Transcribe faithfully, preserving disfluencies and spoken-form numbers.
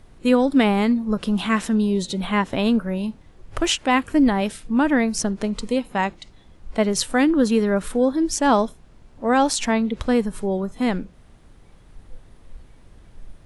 The old man, looking half amused and half angry, pushed back the knife, muttering something to the effect that his friend was either a fool himself, or else trying to play the fool with him.